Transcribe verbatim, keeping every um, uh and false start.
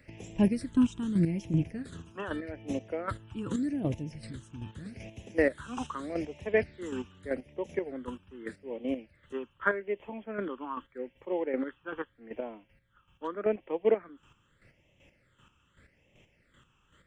박유숙 통신원 안녕하십니까? 네, 안녕하십니까? 예, 오늘은 어떤 소식이었습니까? 네, 한국 강원도 태백시에 위치한 기독교 공동체 예수원이 제팔 기 청소년 노동학교 프로그램을 시작했습니다. 오늘은 더불어 함께